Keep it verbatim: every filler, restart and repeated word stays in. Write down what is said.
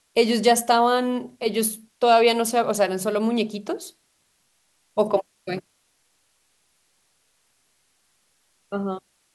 Ellos ya estaban, ellos todavía no se, o sea, eran solo muñequitos, ¿o cómo fue? Ajá.